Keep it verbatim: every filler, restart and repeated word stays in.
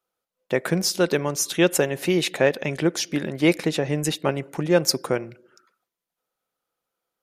Der Künstler demonstriert seine Fähigkeit, ein Glücksspiel in jeglicher Hinsicht manipulieren zu können.